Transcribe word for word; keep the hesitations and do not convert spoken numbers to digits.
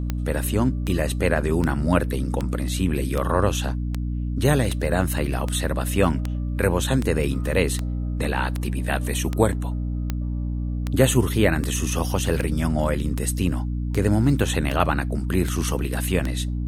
desesperación y la espera de una muerte incomprensible y horrorosa, ya la esperanza y la observación, rebosante de interés, de la actividad de su cuerpo. Ya surgían ante sus ojos el riñón o el intestino, que de momento se negaban a cumplir sus obligaciones